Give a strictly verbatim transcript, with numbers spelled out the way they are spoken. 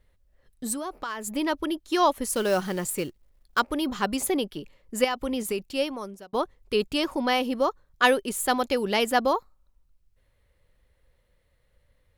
যোৱা পাঁচ দিন আপুনি কিয় অফিচলৈ অহা নাছিল? আপুনি ভাবিছে নেকি যে আপুনি যেতিয়াই মন যাব তেতিয়াই সোমাই আহিব আৰু ইচ্ছামতে ওলাই যাব?